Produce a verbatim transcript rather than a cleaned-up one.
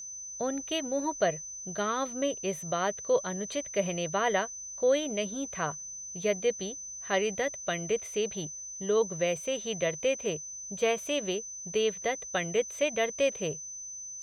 उनके मुँह पर, गाँव में इस बात को अनुचित कहने वाला, कोई नहीं था, यद्यपि, हरिदत्त पंडित से भी, लोग वैसे ही डरते थे, जैसे वे, देवदत्त पंडित से डरते थे।